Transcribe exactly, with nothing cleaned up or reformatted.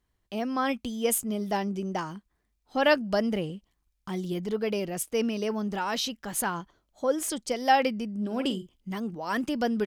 MRTS. ನಿಲ್ದಾಣ್ದಿಂದ ಹೊರಗ್ ಬಂದ್ರೆ ಅಲ್ಲ್ ಎದ್ರುಗಡೆ ರಸ್ತೆ ಮೇಲೆ ಒಂದ್ರಾಶಿ ಕಸ, ಹೊಲ್ಸು ಚೆಲ್ಲಾಡಿದ್ದಿದ್ ನೋಡಿ ನಂಗ್ ವಾಂತಿ ಬಂದ್ಬಿಡ್ತು.